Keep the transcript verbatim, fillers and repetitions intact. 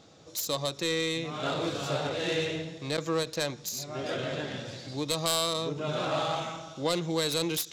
Utsahate, never attempts. Buddha, one who has understood